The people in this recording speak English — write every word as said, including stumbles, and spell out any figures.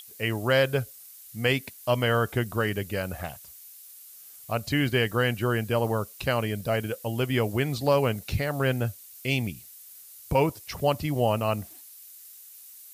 a red Make America Great Again hat. On Tuesday, a grand jury in Delaware County indicted Olivia Winslow and Cameron Amy, both twenty-one, on